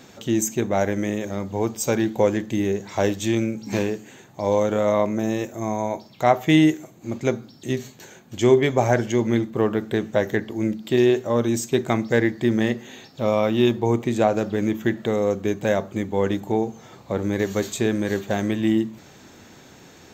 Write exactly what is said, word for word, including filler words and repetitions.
कि इसके बारे में बहुत सारी क्वालिटी है, हाइजीन है और मैं काफ़ी मतलब इस जो भी बाहर जो मिल्क प्रोडक्ट है पैकेट उनके और इसके कंपैरेटिव में ये बहुत ही ज़्यादा बेनिफिट देता है अपनी बॉडी को और मेरे बच्चे, मेरे फैमिली